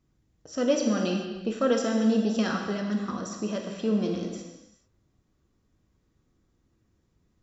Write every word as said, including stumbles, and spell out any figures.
So this morning, before the ceremony began at Parliament House, we had a few minutes.